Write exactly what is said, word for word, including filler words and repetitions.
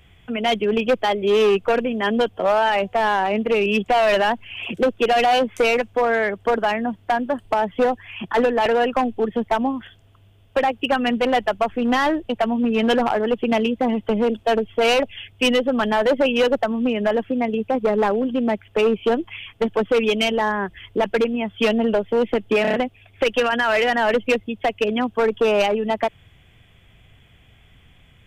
También a Yuli, que está allí coordinando toda esta entrevista, ¿verdad? Les quiero agradecer por, por darnos tanto espacio a lo largo del concurso. Estamos prácticamente en la etapa final, estamos midiendo los árboles finalistas. Este es el tercer fin de semana de seguido que estamos midiendo a los finalistas, ya es la última expedición. Después se viene la, la premiación el doce de septiembre. Sé que van a haber ganadores sí o sí chaqueños, porque hay una